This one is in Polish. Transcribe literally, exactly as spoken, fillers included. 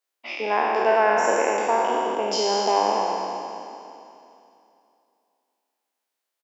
Chwila, dodawałam sobie odwagi i pędziłam dalej.